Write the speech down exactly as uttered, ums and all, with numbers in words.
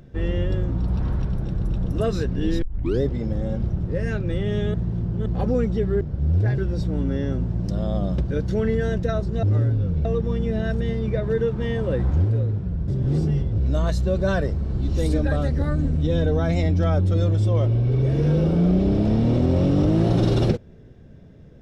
Man, love it, dude. Baby, man. Yeah, man. I wouldn't get rid of this one, man. Nah. The twenty-nine thousand dollars, the other one you had, man, you got rid of, man, like, the, you see. No, I still got it. You thinking about that car? Yeah, the right-hand drive, Toyota Sora. Yeah.